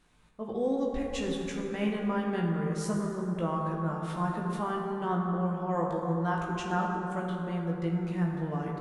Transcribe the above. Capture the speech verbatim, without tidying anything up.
Of all the pictures which remain in my memory, some of them dark enough, I can find none more horrible than that which now confronted me in the dim candlelight.